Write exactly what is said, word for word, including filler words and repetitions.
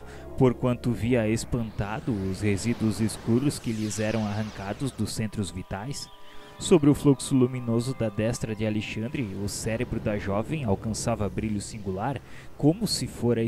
porquanto via espantado os resíduos escuros que lhes eram arrancados dos centros vitais. Sobre o fluxo luminoso da destra de Alexandre, o cérebro da jovem alcançava brilho singular, como se fora